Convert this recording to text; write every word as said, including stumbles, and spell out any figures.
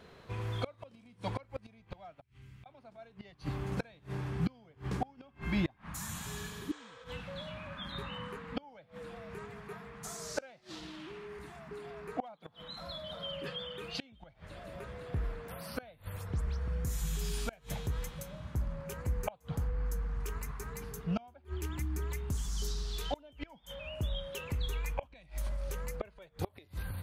Corpo diritto, corpo diritto, guarda. Vamos a fare dieci, tre, due, uno, via. due, tre, quattro, cinque, sei, sette, otto, nove, uno in più. Ok, perfetto, ok.